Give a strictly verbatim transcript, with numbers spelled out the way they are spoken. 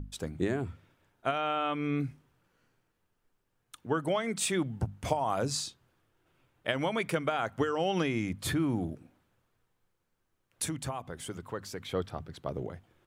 Interesting. Yeah. Um, we're going to pause, and when we come back, we're only two, two topics for the Quick Six Show topics, by the way.